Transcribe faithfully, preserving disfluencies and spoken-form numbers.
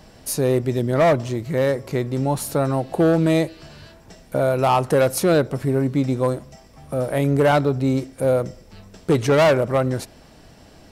epidemiologiche che dimostrano come eh, l'alterazione del profilo lipidico eh, è in grado di eh, peggiorare la prognosi.